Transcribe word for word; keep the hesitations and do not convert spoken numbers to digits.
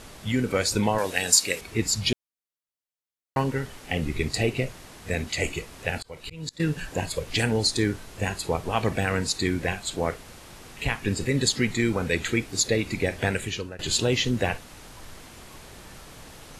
universe, the moral landscape. It's just stronger, and you can take it, then take it. That's what kings do. That's what generals do. That's what robber barons do. That's what captains of industry do when they tweak the state to get beneficial legislation. That